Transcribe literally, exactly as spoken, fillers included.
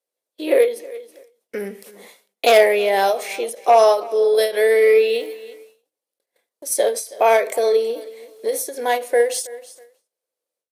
Here's mm, Ariel. She's all glittery, so sparkly. This is my first